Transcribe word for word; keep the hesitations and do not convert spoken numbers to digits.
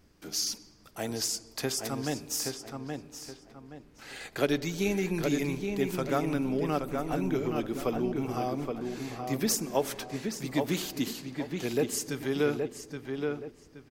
eines Testaments. Testaments. Testaments. Gerade diejenigen, die in den vergangenen Monaten Angehörige verloren haben, die wissen oft, wie gewichtig der letzte Wille